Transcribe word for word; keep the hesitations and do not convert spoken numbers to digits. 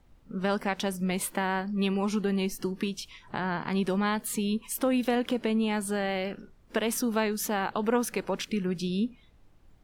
veľká časť mesta, nemôžu do nej vstúpiť ani domáci. Stojí veľké peniaze, presúvajú sa obrovské počty ľudí.